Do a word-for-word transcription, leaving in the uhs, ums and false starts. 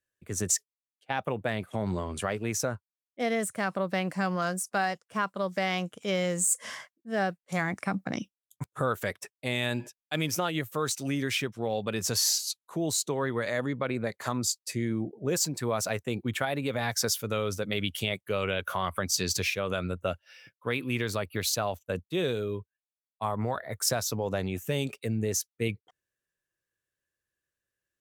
because it's Capital Bank Home Loans, right, Lisa? It is Capital Bank Home Loans, but Capital Bank is the parent company. Perfect. And I mean, it's not your first leadership role, but it's a s- cool story where everybody that comes to listen to us, I think we try to give access for those that maybe can't go to conferences to show them that the great leaders like yourself that do are more accessible than you think in this big